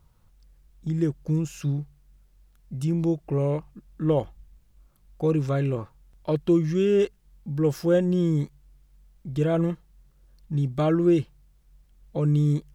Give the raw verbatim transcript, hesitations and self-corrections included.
Ilekun-su, dimbo-klɔ-lɔ, kɔ́rivailɔ. Ɔ́tɔ-wi-e blɔ́fʋ́ɛ ni jraanu ni balue ɔni